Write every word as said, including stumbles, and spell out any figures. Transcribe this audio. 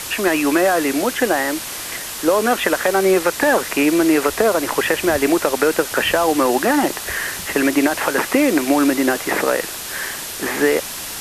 מהאיומי האלימות שלהם, לא אומר שלכן אני אוותר, כי אם אני אוותר אני חושש מאלימות הרבה יותר קשה ומאורגנת של מדינת פלסטין מול מדינת ישראל. זה